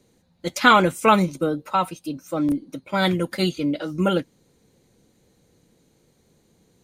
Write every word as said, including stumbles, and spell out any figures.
The town of Flensburg profited from the planned location of military